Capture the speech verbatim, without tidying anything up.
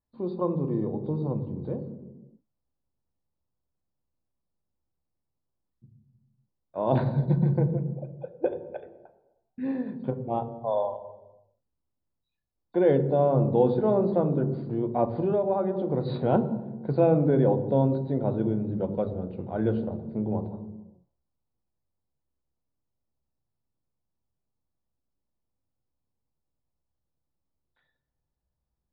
그 사람들이 어떤 사람들인데? 아, 그렇구나. 어. 그래, 일단 너 싫어하는 사람들 부류, 아, 부류라고 하긴 좀 그렇지만 그 사람들이 어떤 특징 가지고 있는지 몇 가지만 좀 알려주라. 궁금하다.